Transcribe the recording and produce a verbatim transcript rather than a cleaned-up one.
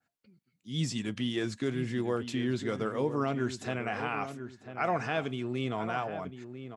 easy to be as good as you were two years ago. Their over-under's ten and a half. I don't have any lean on that one.